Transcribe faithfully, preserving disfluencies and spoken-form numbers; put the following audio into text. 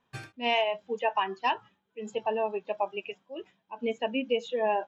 मैं पूजा Panchal, principle of Victor public school, अपने सभी